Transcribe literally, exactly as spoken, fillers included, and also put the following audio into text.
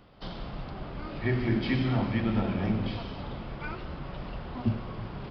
refletido na vida da gente.